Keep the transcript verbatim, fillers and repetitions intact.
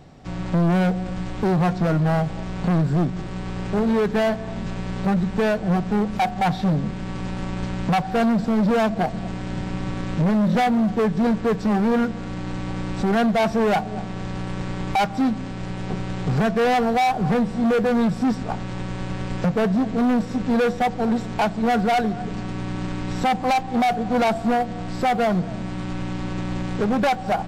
pourront éventuellement poser. Pour y était conducteur retour à machine. Ma fait nous songer encore. Nous jamais te dire Pétionville sur même passé là. Article vingt et un loi vingt-six mai deux mille six là. C'est-à-dire pour nous circuler sans police assurance valide, sans plaque immatriculation, sans permis. Et vous dites ça.